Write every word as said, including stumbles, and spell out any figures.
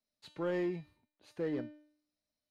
Spray, stay in